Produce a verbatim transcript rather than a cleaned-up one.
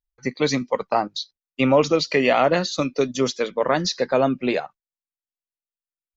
articles importants, i molts dels que hi ha ara són tot just esborranys que cal ampliar.